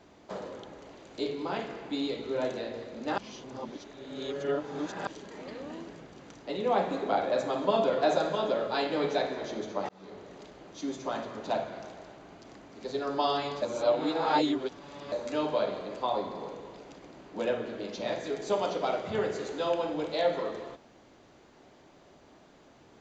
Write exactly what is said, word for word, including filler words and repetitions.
It might be a good idea not behavior. And you know, I think about it, as my mother, as a mother, I know exactly what she was trying to do. She was trying to protect me. Because in her mind, as a nobody in Hollywood would ever give me a chance. It was so much about appearances. No one would ever